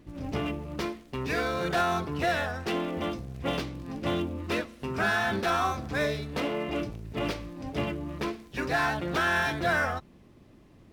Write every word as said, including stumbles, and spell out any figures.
You don't care if crime don't pay. You got my girl.